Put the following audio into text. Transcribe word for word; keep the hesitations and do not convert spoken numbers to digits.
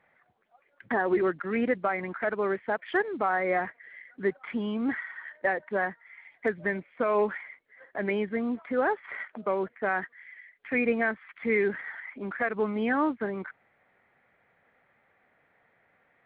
Uh, we were greeted by an incredible reception by uh, the team that uh, has been so amazing to us, both uh, treating us to incredible meals and